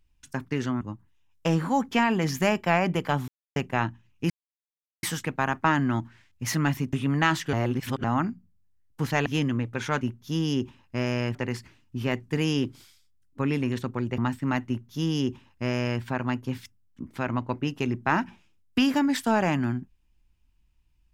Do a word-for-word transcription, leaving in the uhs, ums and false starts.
ταυτίζομαι εγώ. Εγώ κι άλλες δέκα, έντεκα, δώδεκα, ίσως και παραπάνω, συμμαθητή του γυμνάσιου ελιθολαών, που θα γίνουμε περισσότεροι ε, γιατροί, πολύ λίγοι στο Πολυτεχνείο, μαθηματικοί, ε, φαρμακευ... φαρμακοποιοί κλπ. Πήγαμε στο Αρένον.